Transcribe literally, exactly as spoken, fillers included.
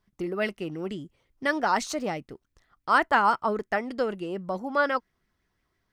ತಿಳುವಳ್ಕೆ ನೋಡಿ ನಂಗ್ ಆಶ್ಚರ್ಯ ಆಯ್ತು. ಆತ ಅವ್ರ್ ತಂಡದೋರ್ಗೆ ಬಹುಮಾನ